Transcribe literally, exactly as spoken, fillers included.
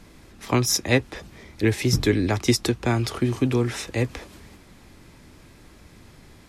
Franz Epp est le fils de l'artiste peintre Rudolf Epp.